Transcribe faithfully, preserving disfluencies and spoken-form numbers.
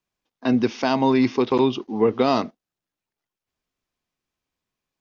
And the family photos were gone.